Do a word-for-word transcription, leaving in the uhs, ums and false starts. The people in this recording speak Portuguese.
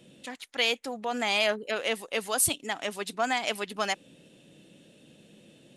Short preto, boné, eu, eu, eu, vou eu vou assim, não, eu vou de boné, eu vou de boné